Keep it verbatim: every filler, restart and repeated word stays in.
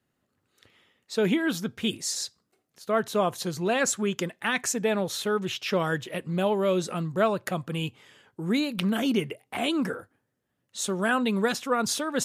So here's the piece. Starts off, says, last week, an accidental service charge at Melrose Umbrella Company reignited anger surrounding restaurant service